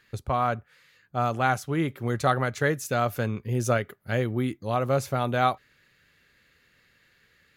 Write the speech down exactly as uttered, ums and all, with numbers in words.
this pod uh, last week, and we were talking about trade stuff, and he's like, hey, we, a lot of us found out